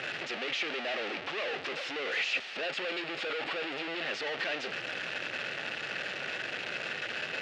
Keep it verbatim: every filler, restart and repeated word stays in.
to make sure they not only grow, but flourish. That's why Navy Federal Credit Union has all kinds of